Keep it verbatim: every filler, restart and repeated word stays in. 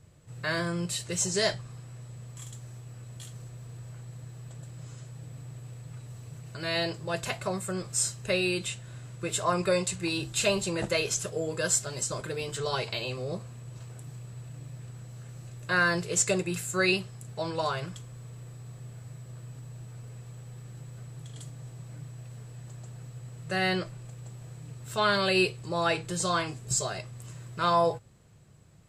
And this is it. And then my tech conference page, which I'm going to be changing the dates to August, and it's not going to be in July anymore. And it's going to be free online. Then finally my design site. Now